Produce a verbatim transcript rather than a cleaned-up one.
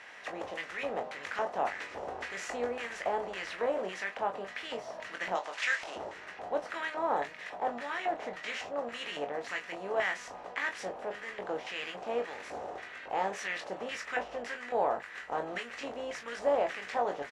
to reach an agreement in Qatar. The Syrians and the Israelis are talking peace with the help of Turkey. What's going on, and why are traditional mediators like the U S absent from the negotiating tables? Answers to these questions and more on Link T V's Mosaic Intelligence.